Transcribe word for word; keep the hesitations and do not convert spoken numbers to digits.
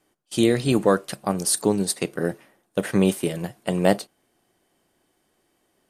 Here he worked on the school newspaper, "The Promethean", and met